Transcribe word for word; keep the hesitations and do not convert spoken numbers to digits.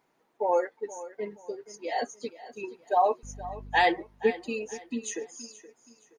for his enthusiastic tea talks and witty speeches.